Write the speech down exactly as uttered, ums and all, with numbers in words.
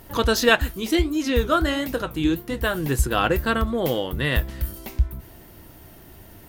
今年はにせんにじゅうごねんとかって言ってたんですが、あれからもうね、